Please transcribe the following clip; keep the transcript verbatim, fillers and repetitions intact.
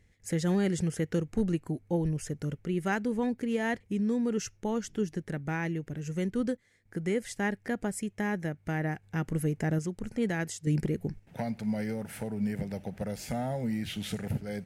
Sejam eles no setor público ou no setor privado, vão criar inúmeros postos de trabalho para a juventude que deve estar capacitada para aproveitar as oportunidades de emprego. Quanto maior for o nível da cooperação, e isso se reflete